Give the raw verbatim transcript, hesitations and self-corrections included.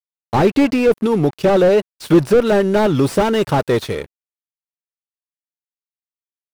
આઈટીટીએફનું મુખ્યાલય સ્વિટ્ઝરલેન્ડના લુસાને ખાતે છે.